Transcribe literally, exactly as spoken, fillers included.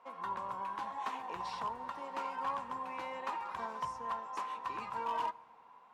Et chanter les grenouilles et les princesses qui dorment.